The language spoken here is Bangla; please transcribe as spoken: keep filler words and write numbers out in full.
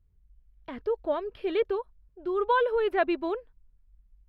এত কম খেলে তো দুর্বল হয়ে যাবি, বোন।